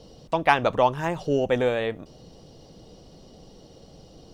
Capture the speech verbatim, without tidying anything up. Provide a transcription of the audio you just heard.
ต้องการแบบร้องไห้โฮไปเลย